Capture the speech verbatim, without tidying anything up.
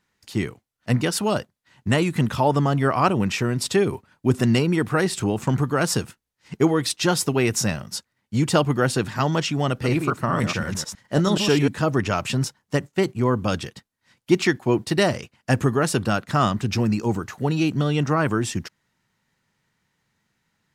Q. And guess what? Now you can call them on your auto insurance too with the Name Your Price tool from Progressive. It works just the way it sounds. You tell Progressive how much you want to pay for car insurance, and they'll show you coverage options that fit your budget. Get your quote today at Progressive dot com to join the over twenty-eight million drivers who...